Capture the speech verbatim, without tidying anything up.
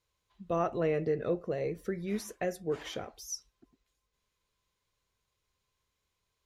bought land in Oakleigh for use as workshops.